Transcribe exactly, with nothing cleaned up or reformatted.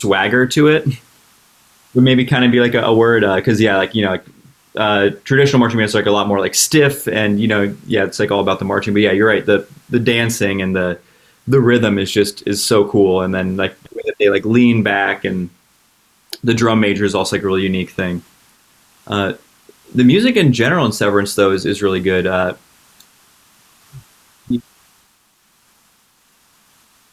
swagger to it would maybe kind of be like a, a word. Uh, Cause yeah, like, you know, like, uh, traditional marching band is like a lot more like stiff and, you know, yeah, it's like all about the marching, but yeah, you're right. The, the dancing and the, the rhythm is just, is so cool. And then like they like lean back, and the drum major is also like a really unique thing. Uh, the music in general in Severance though is, is really good. Uh,